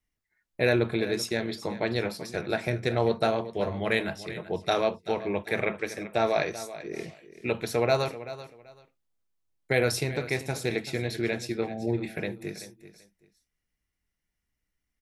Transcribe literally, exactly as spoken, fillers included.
Era lo que le decía a mis compañeros, o sea, la gente no votaba por Morena, sino votaba por lo que representaba este López Obrador. Pero siento que estas elecciones hubieran sido muy diferentes.